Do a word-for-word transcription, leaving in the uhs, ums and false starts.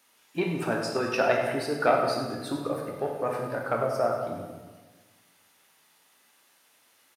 Ebenfalls deutsche Einflüsse gab es in Bezug auf die Bordwaffen der Kawasaki.